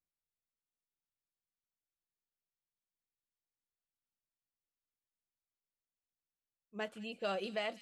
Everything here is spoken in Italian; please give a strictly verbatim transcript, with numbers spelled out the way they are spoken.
Ma ti dico, i vertici